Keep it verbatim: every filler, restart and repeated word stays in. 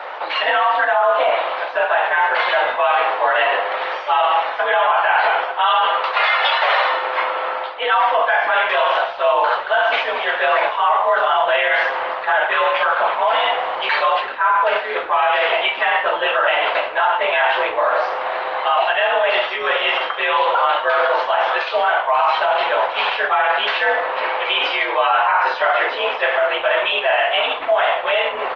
And it all turned out okay, except I transferred it out the body before it ended. Um, so we don't want that. Um, it also affects how you build them. So let's assume you're building horizontal layers, kind of build per component. You can go halfway through the project and you can't deliver anything. Nothing actually works. Um, another way to do it is to build on vertical slices. This going across stuff, you go feature by feature. It means you uh, have to structure teams differently, but it means that at any point when